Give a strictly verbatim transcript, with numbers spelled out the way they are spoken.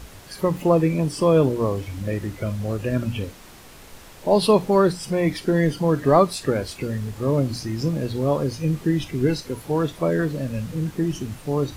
from flooding and soil erosion may become more damaging. Also, forests may experience more drought stress during the growing season, as well as increased risk of forest fires and an increase in forest